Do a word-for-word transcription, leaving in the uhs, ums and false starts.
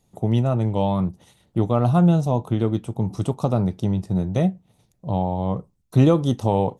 고민하는 건 요가를 하면서 근력이 조금 부족하다는 느낌이 드는데, 어, 근력이 더